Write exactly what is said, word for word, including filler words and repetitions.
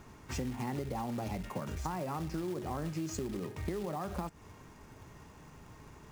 handed down by headquarters. Hi, I'm Drew with R and G Subaru. Here with our customers.